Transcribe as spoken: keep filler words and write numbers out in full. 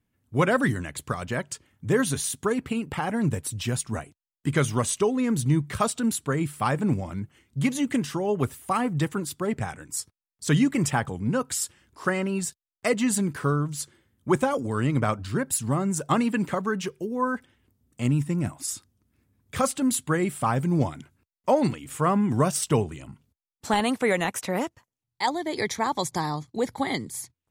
Whatever your next project, there's a spray paint pattern that's just right. Because Rust-Oleum's new Custom Spray five in one gives you control with five different spray patterns. So you can tackle nooks, crannies, edges, and curves without worrying about drips, runs, uneven coverage, or anything else. Custom Spray five in one. Only from Rust-Oleum. Planning for your next trip? Elevate your travel style with Quince.